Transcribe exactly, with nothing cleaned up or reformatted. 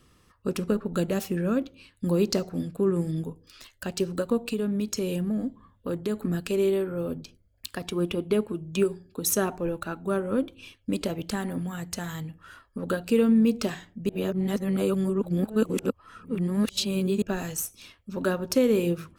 otuuke ku Gaddafi Road ng'oyita ku Nkulungo. Kati vugako kilomita emu odde ku Makerere Road. Kati wetodde ku ddyo ku Saapolo Kaggwa Road mita bitaano mu ataano. Vuga kilomita bibiri nayo mu lugumu nushindiri pass. Vuga butereevu